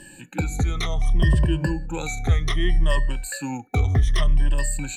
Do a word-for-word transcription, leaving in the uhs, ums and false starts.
Ich ist dir noch nicht genug, du hast keinen Gegnerbezug. Doch ich kann dir das nicht